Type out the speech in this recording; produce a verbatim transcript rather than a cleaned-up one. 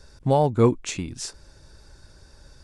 Mall goat cheese.